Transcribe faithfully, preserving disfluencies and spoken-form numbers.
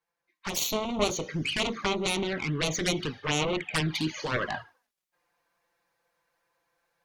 Hassoun was a computer programmer and resident of Broward County, Florida.